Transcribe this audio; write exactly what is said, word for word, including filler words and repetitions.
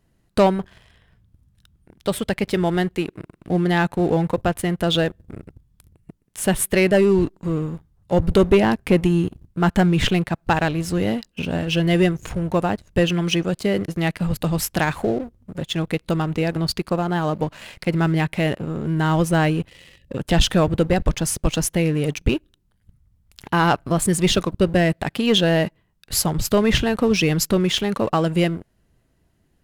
tom, to sú také tie momenty u mňa ako u onkopacienta, že sa striedajú obdobia, kedy ma tá myšlienka paralizuje, že, že neviem fungovať v bežnom živote z nejakého z toho strachu, väčšinou keď to mám diagnostikované, alebo keď mám nejaké naozaj ťažké obdobia počas, počas tej liečby. A vlastne zvyšok obdobia je taký, že som s tou myšlienkou, žijem s tou myšlienkou, ale viem